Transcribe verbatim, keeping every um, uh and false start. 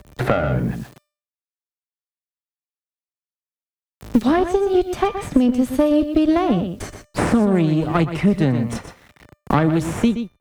Phone. Why didn't you text me to say you'd be late? Sorry, I couldn't. I was sick.